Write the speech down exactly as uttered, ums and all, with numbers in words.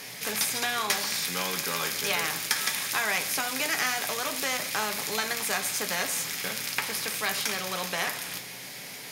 The smell. Smell the garlic ginger. Yeah. All right, so I'm going to add a little bit of lemon zest to this, okay, just to freshen it a little bit.